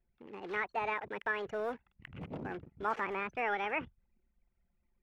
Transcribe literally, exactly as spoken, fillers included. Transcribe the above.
And I knocked that out with my fine tool, or multi-master, or whatever.